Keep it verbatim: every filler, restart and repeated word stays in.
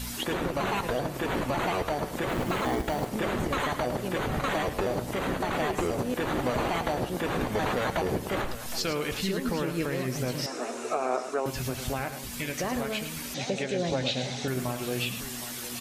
So if he records a phrase that's uh, relatively flat in its inflection, you can give inflection through the modulation.